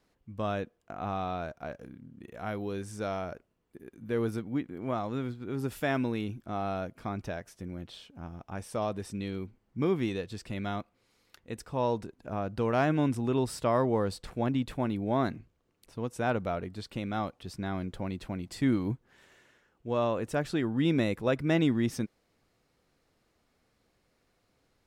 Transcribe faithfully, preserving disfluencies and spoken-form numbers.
but uh, I I was uh, there was a we, well it was it was a family uh, context in which uh, I saw this new movie that just came out. It's called uh, Doraemon's Little Star Wars twenty twenty-one. So what's that about? It just came out just now in twenty twenty-two. Well, it's actually a remake, like many recent